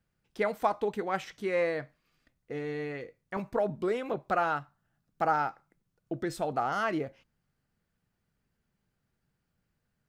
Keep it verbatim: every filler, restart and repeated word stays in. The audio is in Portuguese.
que é um fator que eu acho que é, é, é um problema para para o pessoal da área.